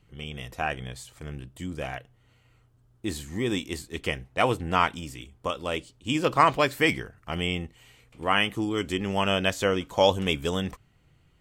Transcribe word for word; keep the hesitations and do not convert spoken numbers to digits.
main antagonists, for them to do that is really, is again, that was not easy. But, like, he's a complex figure. I mean, Ryan Coogler didn't want to necessarily call him a villain.